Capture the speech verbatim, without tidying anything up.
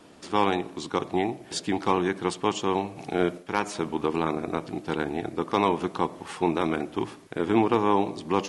Zwoleń, uzgodnień z kimkolwiek, rozpoczął prace budowlane na tym terenie, dokonał wykopów fundamentów, wymurował zbloczowany